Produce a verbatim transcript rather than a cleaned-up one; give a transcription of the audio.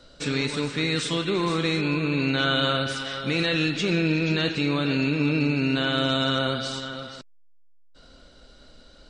يوسوس في صدور الناس من الجنة والناس